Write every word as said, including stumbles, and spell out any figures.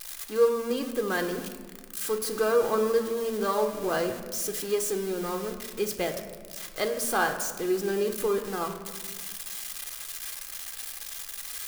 You will need the money, for to go on living in the old way, Sophia Semyonovna, is bad. And besides, there is no need for it now.